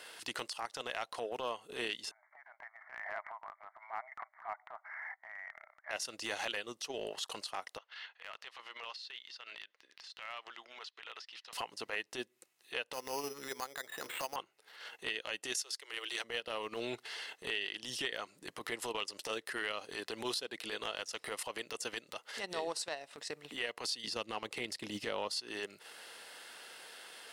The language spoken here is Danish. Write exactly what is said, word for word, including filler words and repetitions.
fordi kontrakterne er kortere øh, i her på mange kontrakter øh, er sådan de her halvandet to års kontrakter, og derfor vil man også se sådan et, et større volumen af spillere, der skifter frem og tilbage. Det ja, der er noget, vi mange gange ser om sommeren, øh, og i det så skal man jo lige have med, at der er jo nogle øh, ligaer på kvindefodbold, som stadig kører øh, den modsatte kalender, altså kører fra vinter til vinter. Ja, Norge og Sverige for eksempel. Ja, præcis, og den amerikanske liga også. Øh,